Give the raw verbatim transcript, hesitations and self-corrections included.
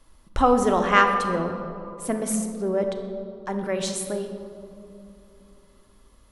"'Pose it'll have to," said Missus Blewett ungraciously.